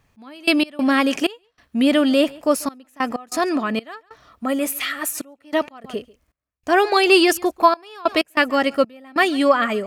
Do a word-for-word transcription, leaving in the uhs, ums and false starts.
मैले मेरो मालिकले मेरो लेखको समीक्षा गर्छन् भनेर मैले सास रोकेर पर्खेँ, तर मैले यसको कमै अपेक्षा गरेको बेलामा यो आयो।